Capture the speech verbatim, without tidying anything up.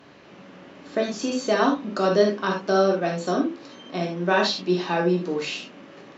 Francis Seow Gordon Arthur Ransome and Rash Behari Bose